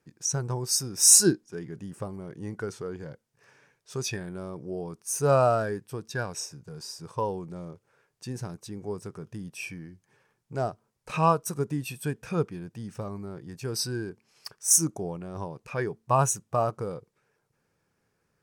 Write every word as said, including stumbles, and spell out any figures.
三通四四这个地方呢，严格说起来，说起来呢，我在做驾驶的时候呢，经常经过这个地区。那它这个地区最特别的地方呢，也就是四国呢，它有八十八个